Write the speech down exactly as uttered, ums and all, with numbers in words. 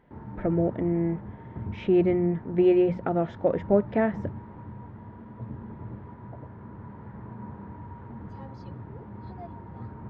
promoting, sharing various other Scottish podcasts.